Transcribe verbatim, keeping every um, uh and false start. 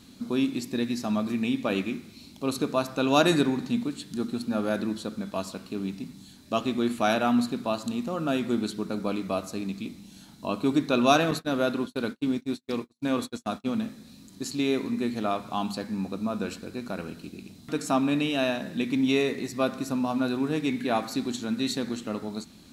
कोई इस तरह की सामग्री नहीं पाई गई, पर उसके पास तलवारें ज़रूर थीं कुछ, जो कि उसने अवैध रूप से अपने पास रखी हुई थी। बाकी कोई फायर आर्म उसके पास नहीं था और ना ही कोई विस्फोटक वाली बात सही निकली। और क्योंकि तलवारें उसने अवैध रूप से रखी हुई थी उसके और उसने और उसके साथियों ने, इसलिए उनके खिलाफ आर्म्स एक्ट में मुकदमा दर्ज करके कार्रवाई की गई है। अब तक सामने नहीं आया है, लेकिन ये इस बात की संभावना ज़रूर है कि इनकी आपसी कुछ रंजिश है कुछ लड़कों के